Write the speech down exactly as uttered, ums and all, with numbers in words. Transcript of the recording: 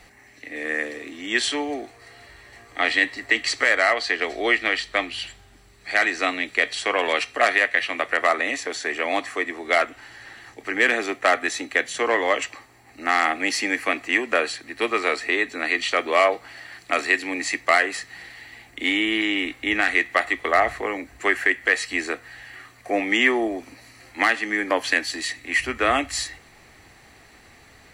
É, e isso a gente tem que esperar, ou seja, hoje nós estamos realizando um inquérito sorológico para ver a questão da prevalência, ou seja, ontem foi divulgado o primeiro resultado desse inquérito sorológico na, no ensino infantil das, de todas as redes, na rede estadual, nas redes municipais e, e na rede particular. Foram, foi feita pesquisa com mil, mais de mil e novecentos estudantes